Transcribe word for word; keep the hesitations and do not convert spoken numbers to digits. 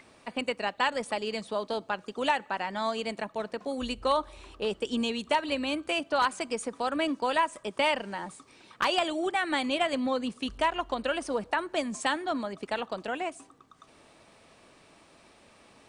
La gente tratar de salir en su auto particular para no ir en transporte público, este, inevitablemente esto hace que se formen colas eternas. ¿Hay alguna manera de modificar los controles o están pensando en modificar los controles?